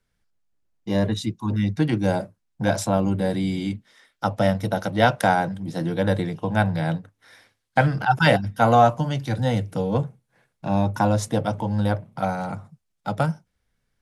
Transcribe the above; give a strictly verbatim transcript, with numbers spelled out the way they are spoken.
Ya risikonya itu juga nggak selalu dari apa yang kita kerjakan, bisa juga dari lingkungan kan. Kan apa ya? Kalau aku mikirnya itu, eh, kalau setiap aku ngeliat eh, apa